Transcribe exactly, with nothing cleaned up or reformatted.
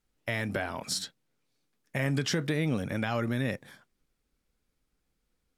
and bounced, and the trip to England, and that would have been it.